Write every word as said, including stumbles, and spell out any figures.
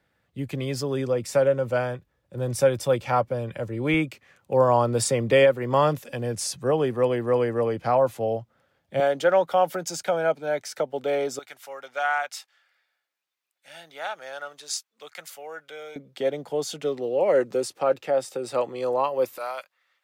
You can easily like set an event and then set it to like happen every week or on the same day every month. And it's really, really, really, really powerful. And General Conference is coming up in the next couple days. Looking forward to that. And yeah, man, I'm just looking forward to getting closer to the Lord. This podcast has helped me a lot with that.